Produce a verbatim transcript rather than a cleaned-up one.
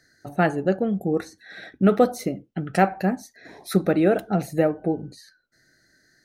La fase de concurs no pot ser, en cap cas, superior als deu punts.